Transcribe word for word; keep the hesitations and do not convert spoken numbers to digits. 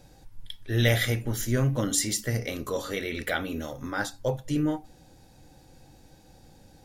La ejecución consiste en coger el camino más óptimo